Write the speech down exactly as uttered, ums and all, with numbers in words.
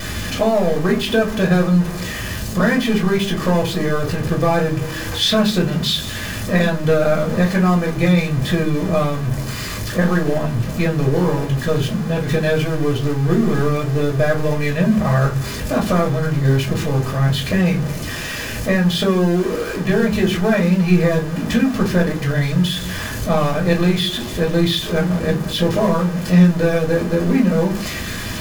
Tall reached up to heaven. Branches reached across the earth and provided sustenance and uh, economic gain to um, everyone in the world, because Nebuchadnezzar was the ruler of the Babylonian Empire about five hundred years before Christ came. And so during his reign, he had two prophetic dreams, uh, at least, at least um, so far, and uh, that, that we know.